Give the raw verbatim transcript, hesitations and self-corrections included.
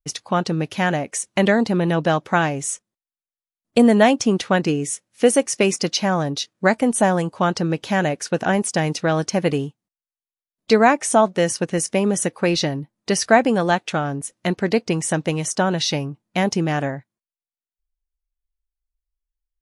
quantum mechanics and earned him a Nobel Prize. In the nineteen twenties, physics faced a challenge, reconciling quantum mechanics with Einstein's relativity. Dirac solved this with his famous equation, describing electrons and predicting something astonishing: antimatter.